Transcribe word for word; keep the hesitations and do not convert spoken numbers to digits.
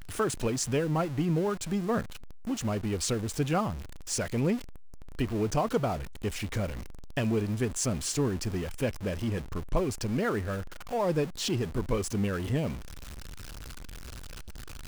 First place, there might be more to be learnt, which might be of service to John. Secondly, people would talk about it if she cut him, and would invent some story to the effect that he had proposed to marry her, or that she had proposed to marry him.